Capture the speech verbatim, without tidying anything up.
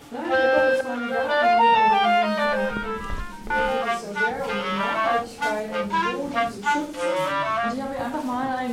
Давайте с вами, ja, sehr gut. Ja, ich bei den Boden zu schützen. Also ich habe hier einfach mal ein